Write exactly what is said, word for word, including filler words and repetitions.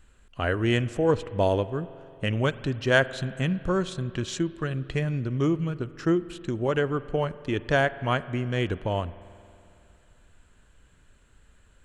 I reinforced Bolivar and went to Jackson in person to superintend the movement of troops to whatever point the attack might be made upon.